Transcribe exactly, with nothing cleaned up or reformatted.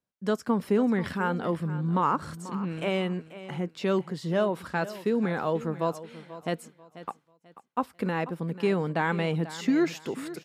dat kan veel meer gaan over macht. En het choken zelf gaat veel meer over wat het afknijpen van de keel en daarmee het zuurstof